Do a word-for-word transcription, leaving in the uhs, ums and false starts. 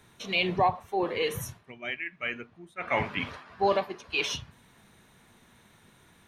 Education in Rockford is provided by the Coosa County Board of Education.